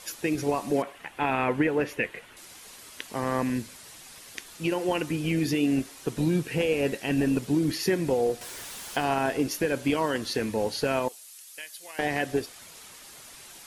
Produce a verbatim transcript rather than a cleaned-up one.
things a lot more uh, realistic. Um, you don't want to be using the blue pad and then the blue symbol uh, instead of the orange symbol. So that's why I had this